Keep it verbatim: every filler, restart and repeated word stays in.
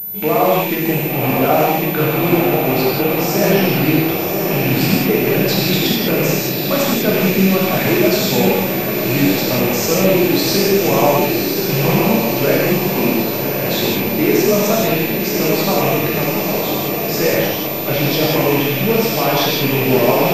Cláudio tem como convidado o cantor e compositor Sérgio Brito, um dos integrantes dos Titãs, mas que também tem uma carreira solo. Ele está lançando o seu álbum, Não Dragon Fruit. É sobre esse lançamento que estamos falando aqui na nossa. Sérgio, a gente já falou de duas faixas do novo álbum.